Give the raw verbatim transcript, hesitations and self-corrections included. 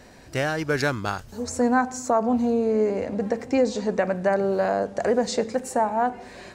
تايبة جمع. هو صناعة الصابون هي بدها كثير جهد، بدها تقريبا شي ثلاث ساعات